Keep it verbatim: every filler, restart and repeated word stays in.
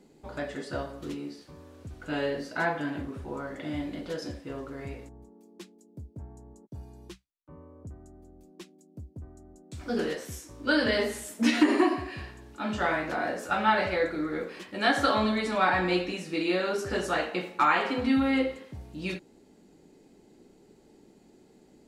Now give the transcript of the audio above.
Cut yourself, please, because I've done it before and it doesn't feel great. Look at this. Look at this. I'm trying, guys. I'm not a hair guru. And that's the only reason why I make these videos, because like if I can do it, you